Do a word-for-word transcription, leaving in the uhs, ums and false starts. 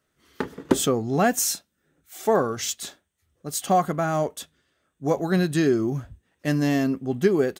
So let's first, let's talk about what we're going to do, and then we'll do it